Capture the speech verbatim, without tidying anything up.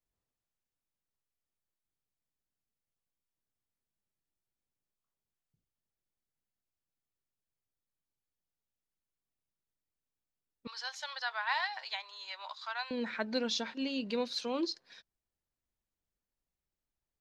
مسلسل متابعاه يعني مؤخرا، حد رشح لي جيم اوف ثرونز.